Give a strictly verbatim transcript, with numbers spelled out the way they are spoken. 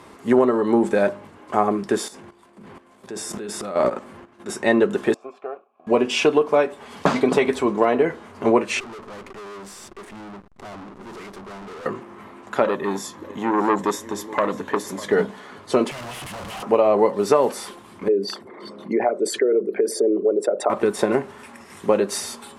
you want to remove that um, this this this uh, this end of the piston skirt. What it should look like, you can take it to a grinder, and what it should look like is, if you um, take it to a grinder or cut it, is you remove this this part of the piston skirt. So in terms of what uh, what results is you have the skirt of the piston when it's at top dead center, but it's